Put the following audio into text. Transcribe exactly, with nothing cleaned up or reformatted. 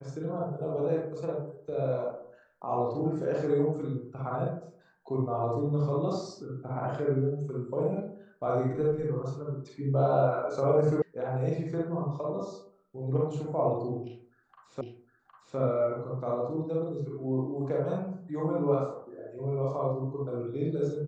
السينما عندنا بدأت مثلا إنت على طول في آخر يوم في الامتحانات كنا على طول نخلص امتحان آخر يوم في الفاينل. بعد كده بنبقى مثلا متفقين بقى سواء فيلم يعني إيه، في فيلم هنخلص ونروح نشوفه على طول. ف... فكنت على طول ده بالنسبة و... وكمان يوم الوقفة، يعني يوم الوقفة على طول كنا بالليل لازم